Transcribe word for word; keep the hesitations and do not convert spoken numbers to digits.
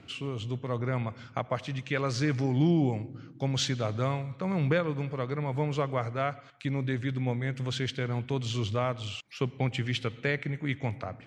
pessoas do programa, a partir de que elas evoluam como cidadão. Então é um belo de um programa, vamos aguardar que no devido momento vocês terão todos os dados sob o ponto de vista técnico e contábil.